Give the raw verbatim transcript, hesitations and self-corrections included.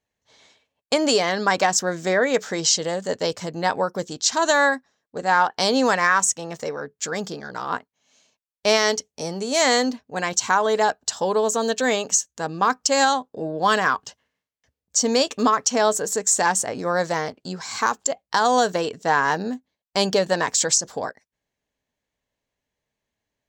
In the end, my guests were very appreciative that they could network with each other without anyone asking if they were drinking or not. And in the end, when I tallied up totals on the drinks, the mocktail won out. To make mocktails a success at your event, you have to elevate them and give them extra support.